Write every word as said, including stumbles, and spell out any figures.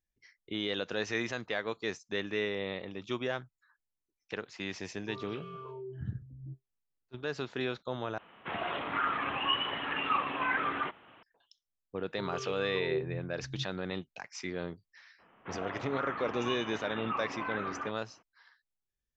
Y el otro es Eddie Santiago, que es del de, el de lluvia. Creo, sí, ese es el de lluvia. Tus besos fríos como la... Puro temazo de, de andar escuchando en el taxi, weón. No sé por qué tengo recuerdos de, de estar en un taxi con esos temas.